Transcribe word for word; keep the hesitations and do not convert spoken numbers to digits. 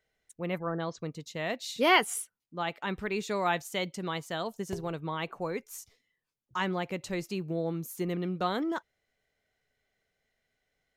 when everyone else went to church. Yes. Like, I'm pretty sure I've said to myself, this is one of my quotes, I'm like a toasty, warm cinnamon bun.